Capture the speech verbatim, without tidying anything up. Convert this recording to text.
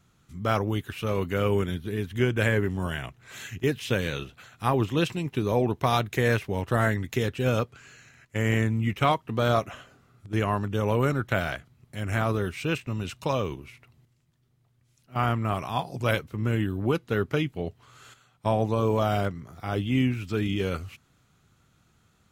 about a week or so ago, and it's, it's good to have him around. It says, I was listening to the older podcast while trying to catch up, and you talked about the armadillo intertie and how their system is closed. I'm not all that familiar with their people, although I I use the uh,